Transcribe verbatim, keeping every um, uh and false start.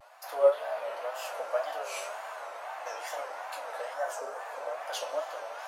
Stuart, los compañeros me dijeron que me caían al suelo como un peso muerto.